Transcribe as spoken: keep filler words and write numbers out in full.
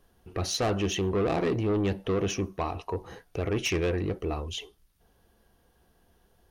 Il passaggio singolare di ogni attore sul palco per ricevere gli applausi.